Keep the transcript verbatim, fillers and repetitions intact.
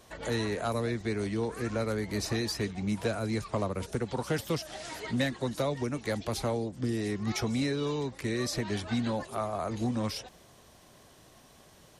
eh, árabe, pero yo el árabe que sé se limita a diez palabras. Pero por gestos me han contado, bueno, que han pasado eh, mucho miedo, que se les vino a algunos